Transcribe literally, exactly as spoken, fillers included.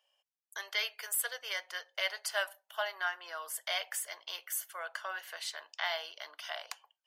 Indeed, consider the adi additive polynomials x and x for a coefficient a and k.